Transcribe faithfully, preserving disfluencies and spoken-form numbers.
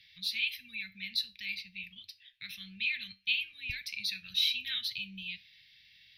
van zeven miljard mensen op deze wereld, waarvan meer dan één miljard in zowel China als Indië.